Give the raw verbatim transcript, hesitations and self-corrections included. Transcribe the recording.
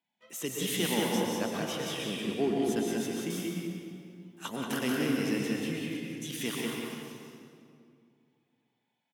Cette différence d'appréciation du rôle du Saint-Esprit a entraîné des attitudes différentes.